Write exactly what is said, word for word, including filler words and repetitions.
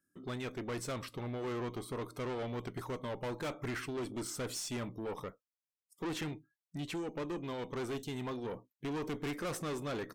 планеты бойцам штурмовой роты сорок второго мотопехотного полка пришлось бы совсем плохо. Впрочем, ничего подобного произойти не могло. Пилоты прекрасно знали,